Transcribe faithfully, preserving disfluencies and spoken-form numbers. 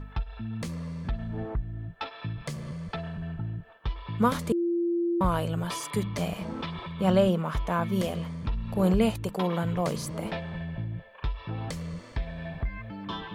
Mahti maailmas kytee ja leimahtaa vielä kuin lehtikullan loiste.